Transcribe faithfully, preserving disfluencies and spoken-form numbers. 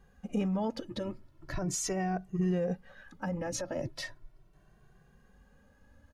est morte d'un cancer le à Nazareth.